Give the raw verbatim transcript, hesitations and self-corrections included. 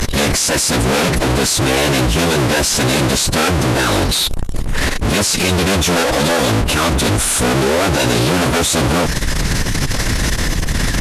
The excessive weight of this man in human destiny disturbed the balance. This individual alone counted for more than a universal group.